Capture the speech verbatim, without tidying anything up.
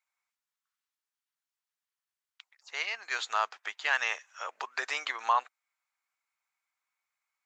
Şeye ne diyorsun abi peki? Hani, eee, bu dediğin gibi mant